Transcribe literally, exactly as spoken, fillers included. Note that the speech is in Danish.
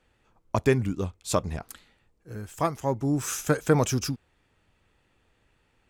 Og den lyder sådan her. Øh, frem fra at bruge femogtyve tusind